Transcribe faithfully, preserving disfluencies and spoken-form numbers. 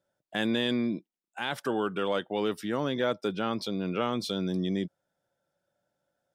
And then afterward, they're like, well, if you only got the Johnson and Johnson, then you need